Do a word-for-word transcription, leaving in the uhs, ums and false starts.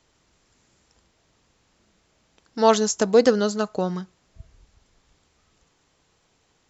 можно с тобой давно знакомы